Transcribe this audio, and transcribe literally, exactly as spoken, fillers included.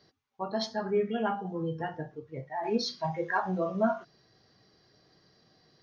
Pot establir-la la comunitat de propietaris perquè cap norma